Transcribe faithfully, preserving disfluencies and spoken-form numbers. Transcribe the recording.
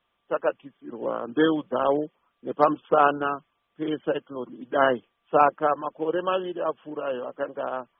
sakatisirwa mbeu dzawo nepamusana pecyclone Idai. Saka makore maviri apfuurayo akanga